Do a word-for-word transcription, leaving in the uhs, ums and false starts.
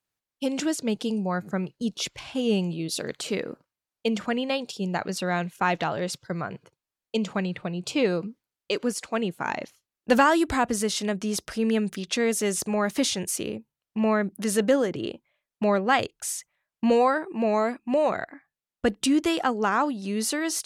Hinge was making more from each paying user, too. In twenty nineteen, that was around five dollars per month. In twenty twenty-two, it was twenty-five dollars. The value proposition of these premium features is more efficiency, more visibility, more likes, more, more, more. But do they allow users